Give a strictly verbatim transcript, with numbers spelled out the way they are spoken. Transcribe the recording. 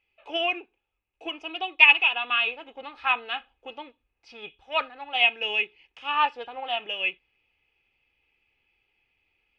คุณคุณฉันไม่ต้องการหน้ากากอนามัยถ้าเกิดคุณต้องทำนะคุณต้องฉีดพ่นทั้งโรงแรมเลยฆ่าเชื้อทั้งโรงแรมเลย